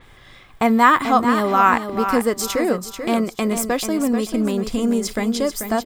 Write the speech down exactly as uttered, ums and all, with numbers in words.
And that helped and that me a lot, me a lot because it's because true. It's true. And and especially and when especially we can maintain, maintain these friendships, friendships